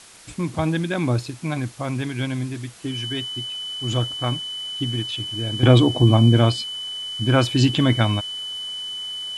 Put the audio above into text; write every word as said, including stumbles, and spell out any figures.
Şimdi pandemiden bahsettin. Hani pandemi döneminde bir tecrübe ettik uzaktan hibrit şekilde. Yani biraz okuldan biraz biraz fiziki mekanlar.